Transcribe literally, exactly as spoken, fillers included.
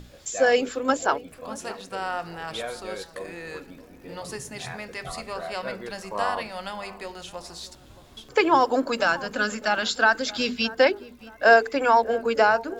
essa informação. Conselhos dá às pessoas que, não sei se neste momento é possível realmente transitarem ou não aí pelas vossas estradas? Que tenham algum cuidado a transitar as estradas, que evitem, uh, que tenham algum cuidado